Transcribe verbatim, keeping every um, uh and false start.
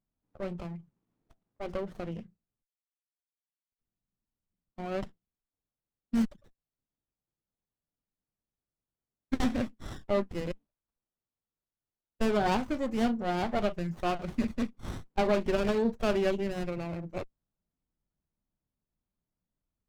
Cuéntame, ¿cuál te gustaría? A ver. Ok, te daste tu tiempo, ¿ah? Para pensar. A cualquiera le gustaría el dinero, la verdad.